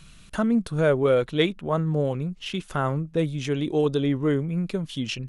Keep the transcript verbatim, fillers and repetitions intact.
Coming to her work late one morning, she found the usually orderly room in confusion.